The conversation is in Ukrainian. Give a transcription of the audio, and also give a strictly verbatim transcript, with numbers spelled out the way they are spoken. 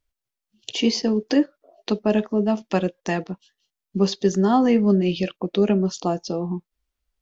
Вчися у тих, хто перекладав перед тебе, бо спізнали й вони гіркоту ремесла цього.